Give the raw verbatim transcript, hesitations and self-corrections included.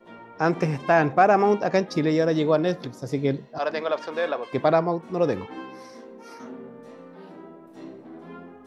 Antes estaba en Paramount acá en Chile y ahora llegó a Netflix, así que ahora tengo la opción de verla porque Paramount no lo tengo.